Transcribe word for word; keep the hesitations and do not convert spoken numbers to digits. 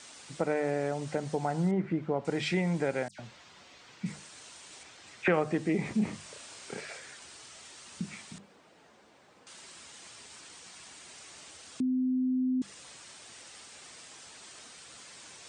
Sempre un tempo magnifico, a prescindere. Stereotipi.